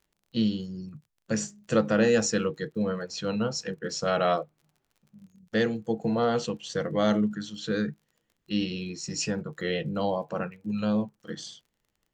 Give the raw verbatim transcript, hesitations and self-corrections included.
y pues trataré de hacer lo que tú me mencionas, empezar a ver un poco más, observar lo que sucede y si siento que no va para ningún lado, pues